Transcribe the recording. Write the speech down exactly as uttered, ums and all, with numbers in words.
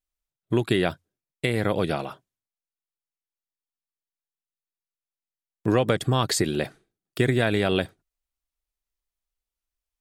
Lukija Eero Ojala. Robert Marksille, kirjailijalle